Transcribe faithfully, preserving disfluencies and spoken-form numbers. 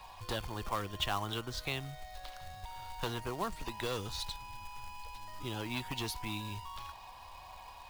definitely part of the challenge of this game. Because if it weren't for the ghost, you know, you could just be